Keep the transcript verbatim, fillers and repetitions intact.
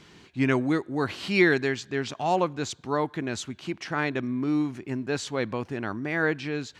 You know, we're, we're here. There's, there's all of this brokenness. We keep trying to move in this way, both in our marriages,